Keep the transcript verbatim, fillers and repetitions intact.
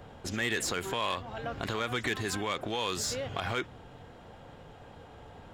has made it so far, and however good his work was, I hope